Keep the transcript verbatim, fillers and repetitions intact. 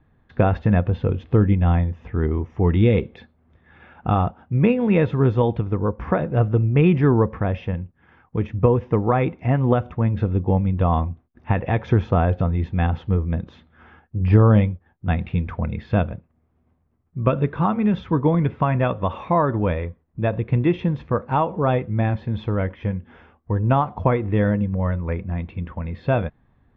discussed in episodes thirty-nine through forty-eight. Uh, mainly as a result of the repre- of the major repression which both the right and left wings of the Kuomintang had exercised on these mass movements during nineteen twenty-seven. But the communists were going to find out the hard way that the conditions for outright mass insurrection were not quite there anymore in late nineteen twenty-seven.